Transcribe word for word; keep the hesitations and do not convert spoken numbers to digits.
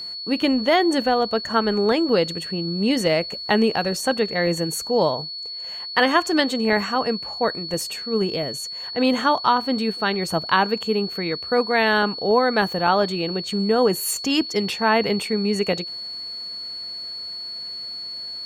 We can then develop a common language between music and the other subject areas in school. And I have to mention here how important this truly is. I mean, how often do you find yourself advocating for your program or methodology in which you know is steeped in tried and true music education?